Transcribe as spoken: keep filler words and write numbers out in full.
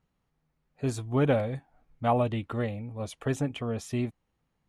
His widow, Melody Green, was present to receive.